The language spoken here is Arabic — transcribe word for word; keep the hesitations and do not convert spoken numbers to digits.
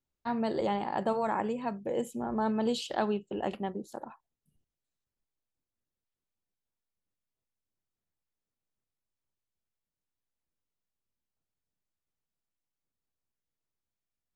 اعمل يعني ادور عليها باسم، ما ماليش قوي في الاجنبي بصراحة.